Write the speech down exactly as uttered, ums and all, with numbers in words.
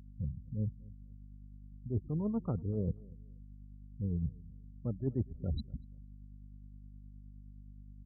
なんですね。で、その中で、えーまあ、出てきた